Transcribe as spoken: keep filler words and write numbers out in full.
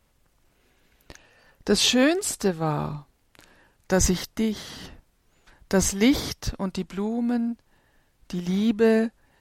Das Schönste war, dass ich dich, das Licht und die Blumen, die Liebe